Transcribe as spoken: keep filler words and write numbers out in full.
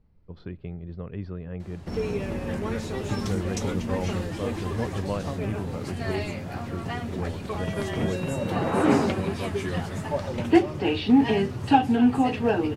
Seeking, it is not easily anchored. There's no record of role, but does not delight in evil, but rejoices through the This station is Tottenham Court Road.